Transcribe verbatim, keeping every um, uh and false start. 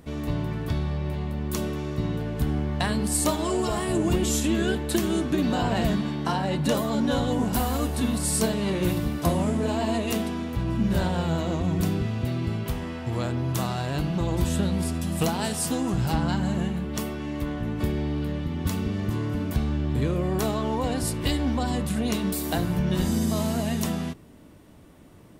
And so I wish you to be mine. I don't know how to say alright now, when my emotions fly so high. You're always in my dreams and in my